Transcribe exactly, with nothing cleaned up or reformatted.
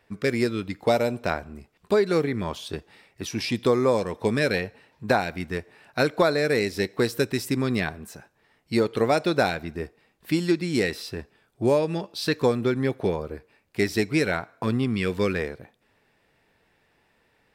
un periodo di quaranta anni. Poi lo rimosse e suscitò loro come re Davide, al quale rese questa testimonianza: io ho trovato Davide, figlio di Jesse, uomo secondo il mio cuore, che eseguirà ogni mio volere.